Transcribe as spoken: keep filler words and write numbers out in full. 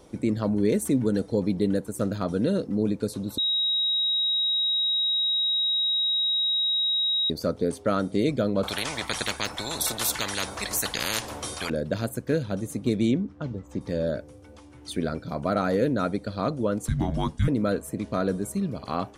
ඉතින් හමුවේ සිවුවන කොවිඩ් නැත සඳහා වන මූලික සුදුසු New South Wales ප්‍රාන්තයේ ගම් වතුරින් විපතටපත් වූ සුදුසුකම් ලබ පිරිසට ඩොලර් දහසක හදිසි ගෙවීම් අද සිට ශ්‍රී ලංකා වරාය නාවික හා ගුවන් නිමල් සිරිපාලද සිල්වා